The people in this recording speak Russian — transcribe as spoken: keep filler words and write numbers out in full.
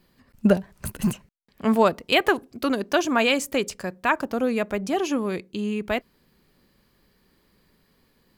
Да, кстати. Вот. И это, ну, это тоже моя эстетика, та, которую я поддерживаю, и поэтому